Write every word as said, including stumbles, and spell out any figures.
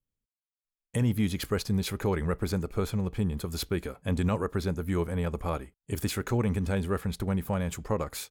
Any views expressed in this recording represent the personal opinions of the speaker and do not represent the view of any other party. If this recording contains reference to any financial products,